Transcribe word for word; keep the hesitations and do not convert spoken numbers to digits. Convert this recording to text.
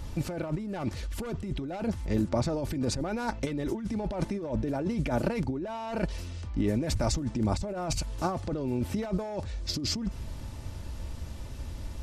Ferradina fue titular el pasado fin de semana en el último partido de la liga regular y en estas últimas horas ha pronunciado sus últimos